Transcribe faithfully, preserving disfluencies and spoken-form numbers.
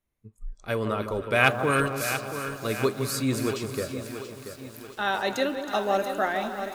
I will not go backwards. Like, what you see is what you get. Uh, I did a lot of crying.